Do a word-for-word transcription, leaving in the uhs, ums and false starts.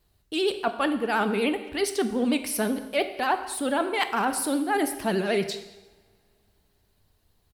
ई अपन ग्रामीण पृष्ठभूमिक सङ्ग एकटा सुरम्य आ सुन्दर स्थल अछि।